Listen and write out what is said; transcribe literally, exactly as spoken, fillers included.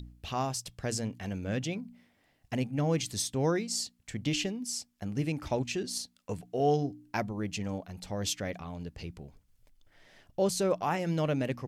past, present, and emerging, and acknowledge the stories, traditions, and living cultures of all Aboriginal and Torres Strait Islander people. Also, I am not a medical